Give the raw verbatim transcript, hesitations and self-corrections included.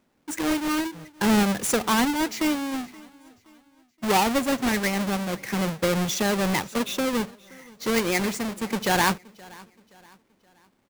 what's going on. Um, so I'm watching Love is like my random like kind of binge show, the Netflix show with Gillian Anderson. It's like a Judd Apatow